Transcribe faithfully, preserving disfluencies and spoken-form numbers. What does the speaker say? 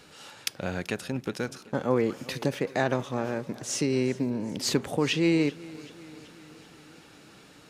Euh, Catherine, peut-être ? Oui, tout à fait. Alors, euh, c'est ce projet